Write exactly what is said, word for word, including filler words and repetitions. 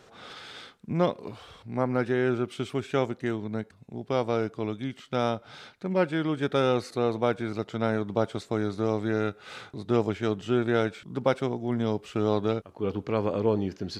No, mam nadzieję, że przyszłościowy kierunek, uprawa ekologiczna, tym bardziej ludzie teraz coraz bardziej zaczynają dbać o swoje zdrowie, zdrowo się odżywiać, dbać ogólnie o przyrodę. Akurat uprawa aronii w tym